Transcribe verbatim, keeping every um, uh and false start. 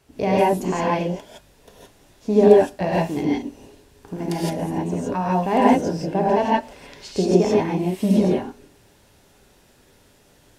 ersten Teil hier öffnen. Und wenn ihr das dann hier so aufreißt und so überklappt, steht hier eine vier.